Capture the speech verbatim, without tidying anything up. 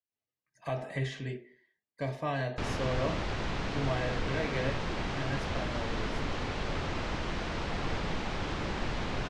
Add Ashley Cafagna Tesoro to my reggae and Espanol list.